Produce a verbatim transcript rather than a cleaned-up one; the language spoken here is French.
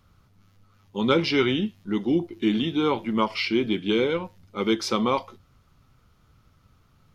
En Algérie, le groupe est leader du marché des bières avec sa marque.